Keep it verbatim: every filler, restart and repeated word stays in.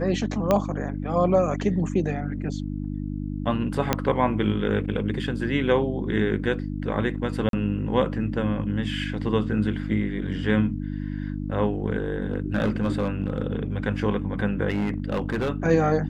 بأي شكل من الآخر يعني. اه لا أكيد مفيدة يعني للجسم. انصحك طبعا بال بالابلكيشنز دي لو آه، جات عليك مثلا وقت انت مش هتقدر تنزل فيه الجيم، او آه، نقلت مثلا آه، مكان شغلك ومكان بعيد او كده. أيوه أيوه.